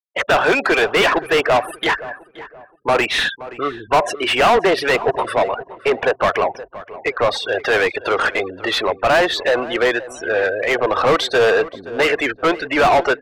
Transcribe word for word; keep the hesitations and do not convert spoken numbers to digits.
Echt nou hunkeren, week op week af. Ja, Maurice, wat is jou deze week opgevallen in pretparkland? Ik was uh, twee weken terug in Disneyland Parijs en je weet het, uh, een van de grootste uh, negatieve punten die wij altijd